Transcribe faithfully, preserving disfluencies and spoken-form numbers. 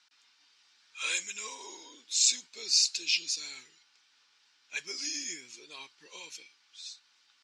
I'm an old, superstitious Arab. I believe in our proverbs.